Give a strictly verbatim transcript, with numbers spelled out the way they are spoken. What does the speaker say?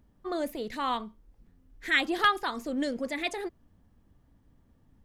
มือสีทองหายที่ห้องสองศูนย์หนึ่งคุณจะให้เจ้าทำ